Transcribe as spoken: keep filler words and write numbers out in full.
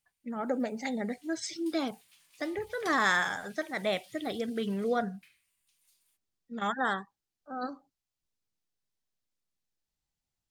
Nó được mệnh danh là đất nước xinh đẹp, đất nước rất là rất là đẹp, rất là yên bình luôn. Nó là ờ.